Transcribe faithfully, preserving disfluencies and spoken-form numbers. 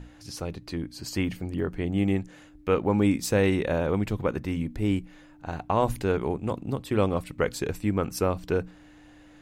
decided to secede from the European Union. But when we say uh, when we talk about the D U P, uh, after or not not too long after Brexit, a few months after,